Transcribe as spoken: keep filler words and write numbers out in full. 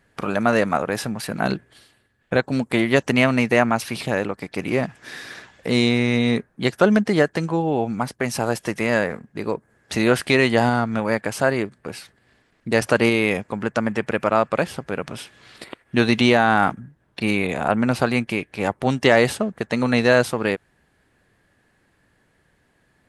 problema de madurez emocional. Era como que yo ya tenía una idea más fija de lo que quería. Eh, y actualmente ya tengo más pensada esta idea. de- digo, si Dios quiere ya me voy a casar y pues ya estaré completamente preparado para eso. Pero pues yo diría que al menos alguien que, que apunte a eso, que tenga una idea sobre